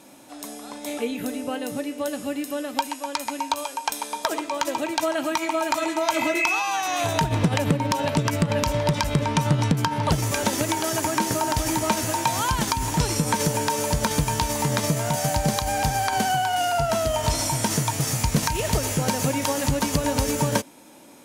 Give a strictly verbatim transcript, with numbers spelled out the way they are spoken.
এই হরি বল হরি বল হরি বল হরি বল হরি বল হরি বল হরি বল হরি বল হরি বল হরি বল হরি বল হরি বল হরি বল